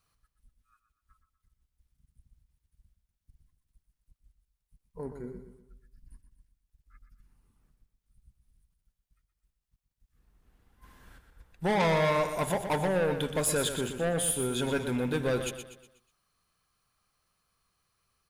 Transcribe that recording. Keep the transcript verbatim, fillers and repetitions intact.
Ok. Bon, euh, avant, avant de passer à ce que je pense, euh, j'aimerais te demander, bah, tu,